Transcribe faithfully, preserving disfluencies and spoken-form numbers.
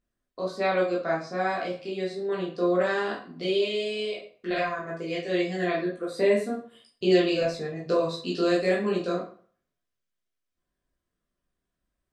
O sea, lo que pasa es que yo soy monitora de la materia de teoría general del proceso y de obligaciones dos. ¿Y tú de qué eres monitor?